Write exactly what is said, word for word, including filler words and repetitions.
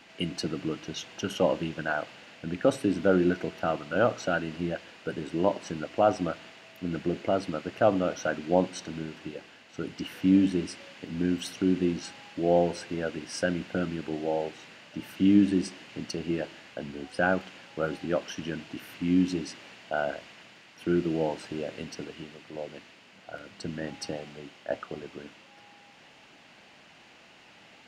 into the blood to, to sort of even out. And because there's very little carbon dioxide in here, but there's lots in the plasma, in the blood plasma, the carbon dioxide wants to move here. So it diffuses, it moves through these walls here, these semi-permeable walls, diffuses into here and moves out, whereas the oxygen diffuses uh, through the walls here into the hemoglobin uh, to maintain the equilibrium.